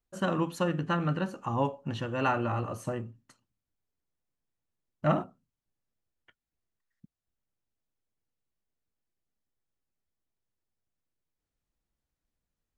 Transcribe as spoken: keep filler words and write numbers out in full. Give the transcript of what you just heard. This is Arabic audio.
الويب سايت بتاع المدرسة اهو، انا شغال على على الاساينمنت. اه.